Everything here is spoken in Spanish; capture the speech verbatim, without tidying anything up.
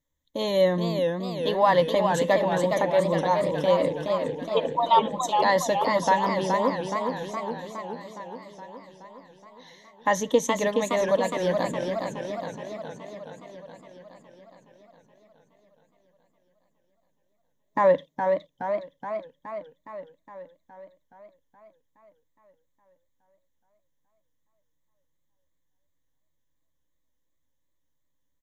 Eh, igual, es que hay música que me gusta que es vulgar, que, que es buena música, eso es como tan ambiguo. Así que sí, creo que me quedo con la que dieta. A ver, a ver, a ver, a ver, a ver, a ver, a ver, a ver, a ver, a ver, a ver, a ver, a ver, a ver.